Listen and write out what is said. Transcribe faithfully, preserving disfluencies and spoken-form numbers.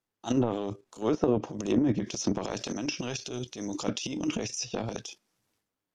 Andere, größere Probleme gibt es im Bereich der Menschenrechte, Demokratie und Rechtssicherheit.